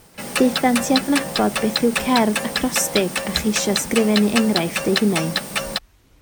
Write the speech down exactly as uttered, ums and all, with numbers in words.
Deudant i adnabod beth yw cerdd acrostig a cheisio ysgrifennu enghraifft eu hunain.